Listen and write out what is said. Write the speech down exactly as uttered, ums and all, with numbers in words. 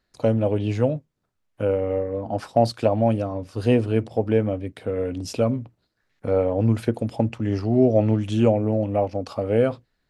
quand même la religion. Euh, en France, clairement, il y a un vrai, vrai problème avec euh, l'islam. Euh, on nous le fait comprendre tous les jours, on nous le dit en long, en large, en travers.